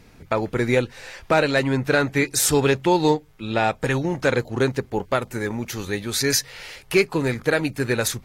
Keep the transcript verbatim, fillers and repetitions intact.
pago predial para el año entrante. Sobre todo, la pregunta recurrente por parte de muchos de ellos es ¿qué con el trámite de la